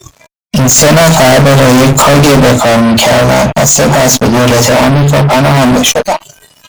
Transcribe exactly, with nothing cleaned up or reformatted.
این سه نفر برای کاگبه کار می‌کردند و سپس به دولت آمریکا پناهنده شدند.